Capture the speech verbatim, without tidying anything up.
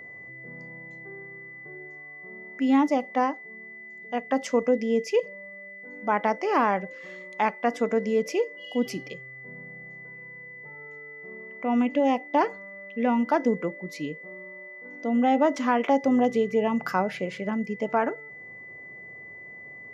পেঁয়াজ একটা একটা ছোট দিয়েছি বাটাতে আর একটা ছোট দিয়েছি কুচিতে। টমেটো একটা, লঙ্কা দুটো কুচিয়ে। তোমরা এবার ঝালটা তোমরা যে যেরাম খাও সে সেরাম দিতে পারো।